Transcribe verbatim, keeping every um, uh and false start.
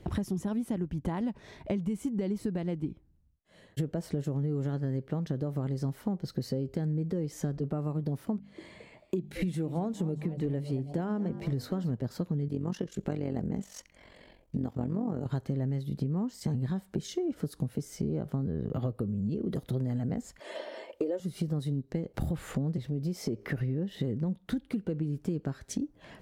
Après son service à l'hôpital, elle décide d'aller se balader. Je passe la journée au jardin des plantes, j'adore voir les enfants parce que ça a été un de mes deuils, ça, de ne pas avoir eu d'enfants. Et puis je rentre, je m'occupe de la vieille dame et puis le soir je m'aperçois qu'on est dimanche et que je ne suis pas allée à la messe. Normalement, euh, rater la messe du dimanche, c'est un grave péché. Il faut se confesser avant de recommunier ou de retourner à la messe. Et là, je suis dans une paix profonde et je me dis, c'est curieux. J'ai... Donc, toute culpabilité est partie.